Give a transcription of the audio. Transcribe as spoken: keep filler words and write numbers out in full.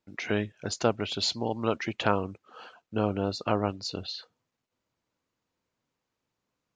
The infantry established a small military town known as Aransas.